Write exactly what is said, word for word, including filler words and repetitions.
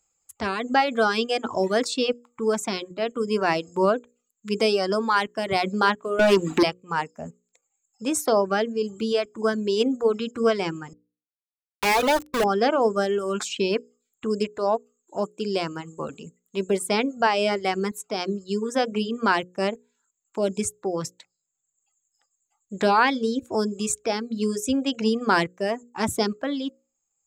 Start by drawing an oval shape to a center to the whiteboard with a yellow marker, red marker or a black marker. This oval will be a, to a main body to a lemon. Add a smaller oval or shape to the top of the lemon body. Represent by a lemon stem. Use a green marker for this post. Draw a leaf on the stem using the green marker. A sample leaf